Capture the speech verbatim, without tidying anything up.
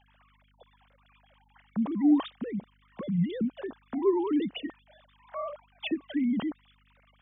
Две статьи ролики. Четыре.